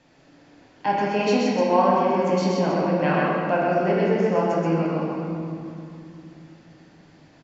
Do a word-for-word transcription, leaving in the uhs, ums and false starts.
Applications for volunteer positions are open now, but with limited slots available.